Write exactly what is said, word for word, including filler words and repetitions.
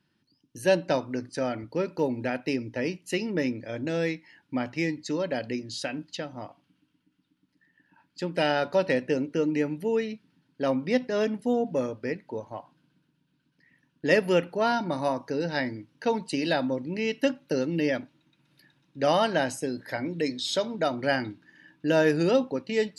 Dân tộc được chọn cuối cùng đã tìm thấy chính mình ở nơi mà Thiên Chúa đã định sẵn cho họ. Chúng ta có thể tưởng tượng niềm vui, lòng biết ơn vô bờ bến của họ. Lễ vượt qua mà họ cử hành không chỉ là một nghi thức tưởng niệm, đó là sự khẳng định sống động rằng lời hứa của Thiên